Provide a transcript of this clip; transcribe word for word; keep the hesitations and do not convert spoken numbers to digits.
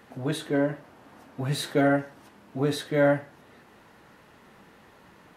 whisker, whisker, whisker.